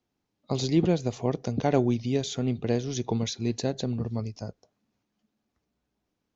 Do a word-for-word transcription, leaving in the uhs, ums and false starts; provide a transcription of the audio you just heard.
Els llibres de Ford encara avui dia són impresos i comercialitzats amb normalitat.